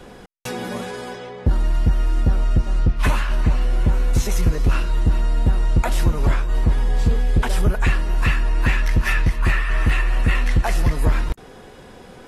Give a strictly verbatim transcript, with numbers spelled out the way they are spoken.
sixteen hundred block. I just wanna rock. I just wanna. I just wanna rock.